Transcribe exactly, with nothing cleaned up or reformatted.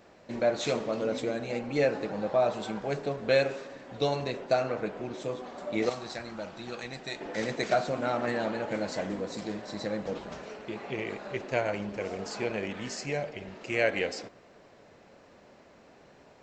Inversión, cuando la ciudadanía invierte, cuando paga sus impuestos, ver dónde están los recursos y de dónde se han invertido, en este, en este caso nada más y nada menos que en la salud, así que sí será importante. Eh, esta intervención edilicia, ¿en qué áreas